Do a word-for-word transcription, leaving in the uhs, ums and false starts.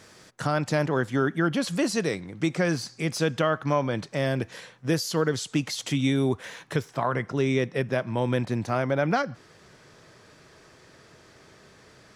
content, or if you're you're just visiting because it's a dark moment and this sort of speaks to you cathartically at, at that moment in time. And I'm not